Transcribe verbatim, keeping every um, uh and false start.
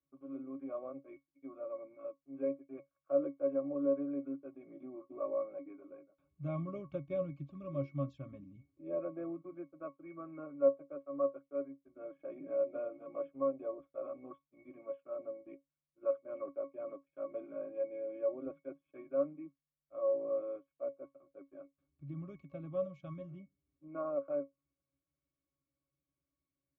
لوري روان ته کیږي دا ځای کې خلک تجمع لري دلته د ملي اردو روان لګیدلای دا مړو ټپیانو کې څومره ماشومان شامل دي یاره د اردو د تقریبا د تکا سمات ښکاري چې د شای د ماشومان دی او سره نور سنگيري مشران هم دي زخمیان او ټپیانو شامل یعنی یو لسکه شهیدان دي او شپږ کسان ټپیان په دې مړو کې طالبان هم شامل دي نه خیر